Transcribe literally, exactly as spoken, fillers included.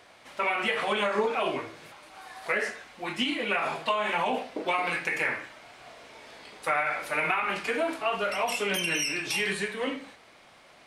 طبعا دي هحولها الرو الاول كويس، ودي اللي هحطها هنا اهو واعمل التكامل. فلما اعمل كده اقدر اوصل ان الجي ريزيدوال